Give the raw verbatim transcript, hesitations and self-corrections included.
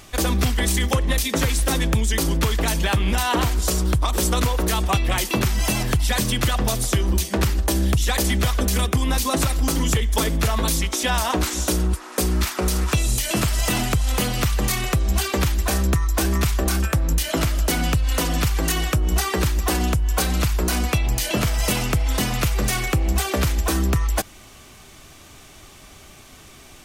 В этом клубе сегодня диджей ставит музыку только для нас. Обстановка по кайфу, я тебя поцелую, я тебя украду на глазах у друзей твоих прямо сейчас.